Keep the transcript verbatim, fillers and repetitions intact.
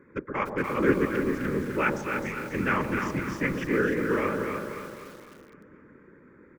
The prophet uttered the truth of blasphemy, and now he seeks sanctuary abroad.